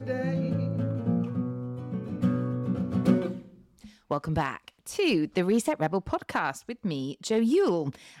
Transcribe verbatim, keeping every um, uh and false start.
Welcome back to the Reset Rebel podcast with me, Jo Yule.